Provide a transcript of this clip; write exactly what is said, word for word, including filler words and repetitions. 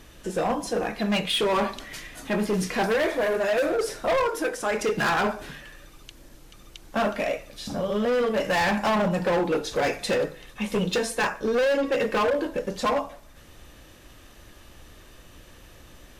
This is on so that I can make sure everything's covered. Where are those? Oh, I'm so excited now. Okay, just a little bit there. Oh, and the gold looks great too. I think just that little bit of gold up at the top